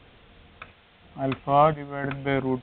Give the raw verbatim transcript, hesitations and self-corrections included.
alpha divided by root